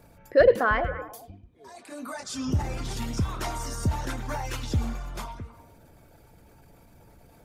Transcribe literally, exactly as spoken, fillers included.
PewDiePie. Congratulations, it's a celebration.